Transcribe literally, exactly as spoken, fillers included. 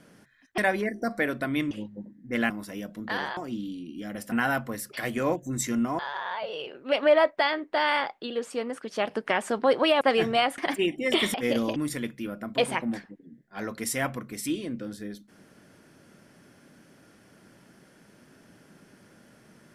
Era abierta, pero también de la ahí a punto de, Ah, ¿no? y, y ahora está nada, pues cayó, funcionó. ay, me, me da tanta ilusión escuchar tu caso. Voy, voy a, está bien, me has... Sí, tienes que ser, pero muy selectiva, tampoco Exacto. como que a lo que sea porque sí, entonces